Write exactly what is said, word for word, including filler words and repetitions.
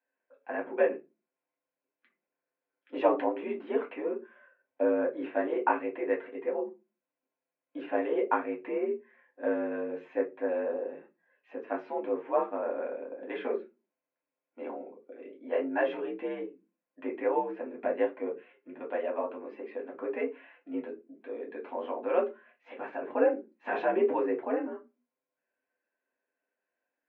à la poubelle. J'ai entendu dire que euh, il fallait arrêter d'être hétéro. Il fallait arrêter euh, cette, euh, cette façon de voir euh, les choses. Mais on, il y a une majorité d'hétéros, ça ne veut pas dire qu'il ne peut pas y avoir d'homosexuels d'un côté, ni de, de, de transgenres de l'autre. C'est pas ça le problème. Ça n'a jamais posé problème. Hein.